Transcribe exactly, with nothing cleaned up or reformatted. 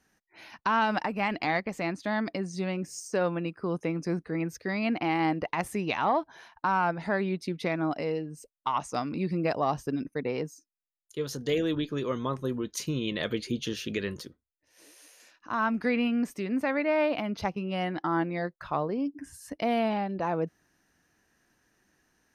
Um, again, Erica Sandstrom is doing so many cool things with green screen and S E L. Um, her YouTube channel is awesome. You can get lost in it for days. Give us a daily, weekly, or monthly routine every teacher should get into. Um, greeting students every day and checking in on your colleagues. And I would